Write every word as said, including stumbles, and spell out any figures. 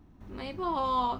ไม่พอ